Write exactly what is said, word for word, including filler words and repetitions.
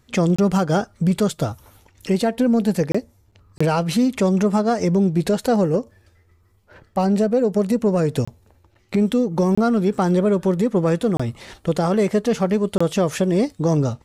চন্দ্রভাগা, বিতস্তা। এই চারটির মধ্যে থেকে রাভি, চন্দ্রভাগা এবং বিতস্তা হলো পাঞ্জাবের ওপর দিয়ে প্রবাহিত, কিন্তু গঙ্গা নদী পাঞ্জাবের ওপর দিয়ে প্রবাহিত নয়। তো তাহলে এক্ষেত্রে সঠিক উত্তর হচ্ছে অপশান এ, গঙ্গা।